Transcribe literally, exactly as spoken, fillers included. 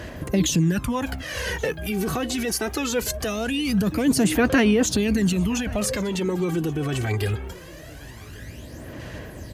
Action Network i wychodzi więc na to, że w teorii do końca świata i jeszcze jeden dzień dłużej Polska będzie mogła wydobywać węgiel.